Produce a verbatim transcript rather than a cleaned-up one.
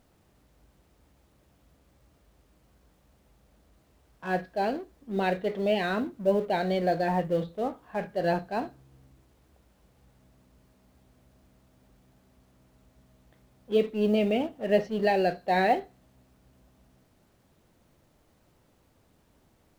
आजकल मार्केट में आम बहुत आने लगा है दोस्तों, हर तरह का। ये पीने में रसीला लगता है।